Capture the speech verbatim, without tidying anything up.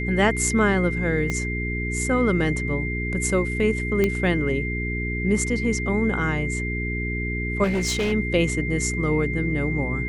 And that smile of hers, so lamentable, but so faithfully friendly, misted his own eyes, for his shamefacedness lowered them no more.